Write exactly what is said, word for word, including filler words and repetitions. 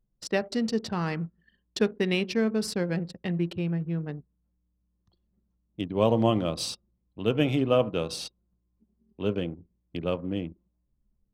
stepped into time, took the nature of a servant, and became a human. He dwelt among us. Living, he loved us. Living, he loved me.